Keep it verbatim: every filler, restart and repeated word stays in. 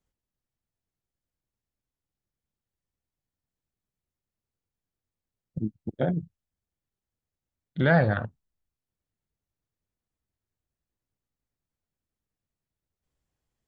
لا، لا يا عم.